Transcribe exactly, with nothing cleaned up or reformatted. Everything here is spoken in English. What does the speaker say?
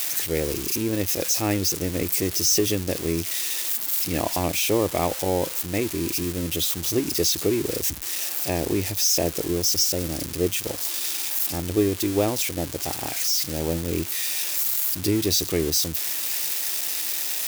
really, even if at times that they make a decision that we, you know, aren't sure about, or maybe even just completely disagree with, uh, we have said that we will sustain that individual. And we would do well to remember that act, you know, when we do disagree with some.